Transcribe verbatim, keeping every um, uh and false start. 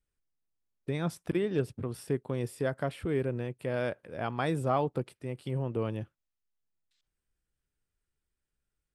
Tem as trilhas para você conhecer a cachoeira, né? Que é, é a mais alta que tem aqui em Rondônia.